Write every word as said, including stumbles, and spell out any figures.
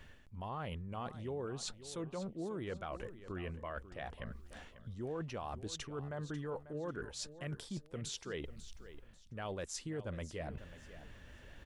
Mine, not yours, so don't worry about it, Brian barked at him. Your job is to remember your orders and keep them straight. Now let's hear them again.